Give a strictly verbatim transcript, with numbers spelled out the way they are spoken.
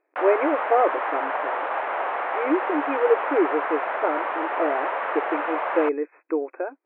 When your father comes home, do you think he will approve of his son and heir kissing his bailiff's daughter?